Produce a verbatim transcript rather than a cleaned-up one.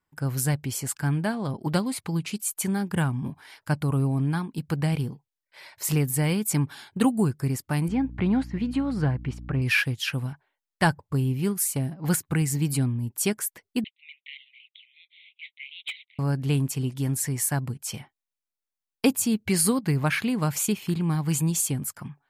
В записи скандала удалось получить стенограмму, которую он нам и подарил. Вслед за этим другой корреспондент принес видеозапись происшедшего. Так появился воспроизведенный текст и документальное кино исторического для интеллигенции события. Эти эпизоды вошли во все фильмы о Вознесенском.